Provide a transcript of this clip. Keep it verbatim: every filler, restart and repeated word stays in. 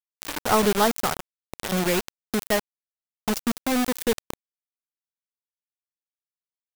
all the lights on. At any rate, he said, as he turned the switch